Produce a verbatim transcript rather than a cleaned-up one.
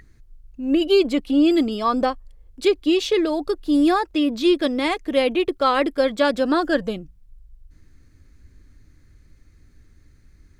मिगी जकीन निं औंदा जे किश लोक कि'यां तेजी कन्नै क्रैडिट कार्ड कर्जा जमा करदे न।